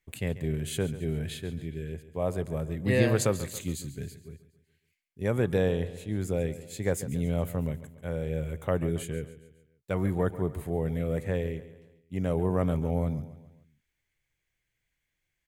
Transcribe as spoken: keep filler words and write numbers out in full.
can't do it, shouldn't do it, shouldn't do this, blase, blase. We yeah. give ourselves excuses, basically. The other day, she was like, she got some email from a, a, a car dealership that we worked with before, and they were like, hey, you know, we're running low on